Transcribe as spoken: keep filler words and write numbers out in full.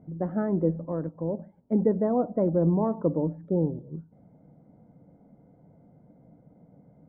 behind this article and developed a remarkable scheme.